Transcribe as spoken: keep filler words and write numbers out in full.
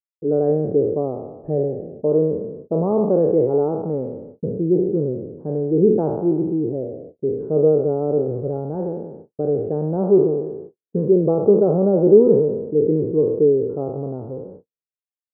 لڑائیوں کے پاس ہے، اور ان تمام طرح کے حالات میں مسیح نے ہمیں یہی تاکید کی ہے کہ خبردار گھبرا نہ جائے، پریشان نہ ہو جائے، کیونکہ ان باتوں کا ہونا ضرور ہے لیکن اس وقت خاتمہ نہ ہو۔